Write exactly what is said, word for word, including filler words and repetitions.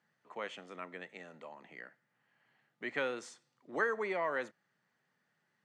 questions that I'm going to end on here. Because where we are as